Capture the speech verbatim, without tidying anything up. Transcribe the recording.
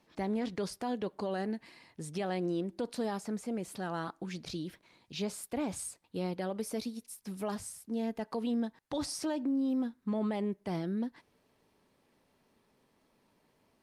téměř dostal do kolen sdělením to, co já jsem si myslela už dřív, že stres je, dalo by se říct, vlastně takovým posledním momentem,